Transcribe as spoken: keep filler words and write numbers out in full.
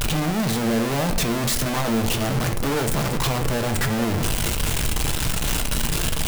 can use the area to reach the model camp like the wolf at the clock that afternoon.